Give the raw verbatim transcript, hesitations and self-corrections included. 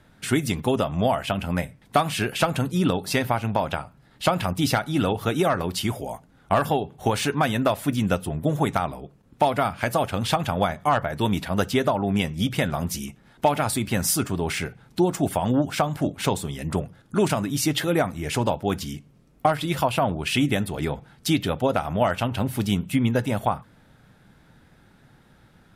水井沟的摩尔商城内，当时商城一楼先发生爆炸，商场地下一楼和一二楼起火，而后火势蔓延到附近的总工会大楼。爆炸还造成商场外二百多米长的街道路面一片狼藉，爆炸碎片四处都是，多处房屋、商铺受损严重，路上的一些车辆也受到波及。二十一号上午十一点左右，记者拨打摩尔商城附近居民的电话。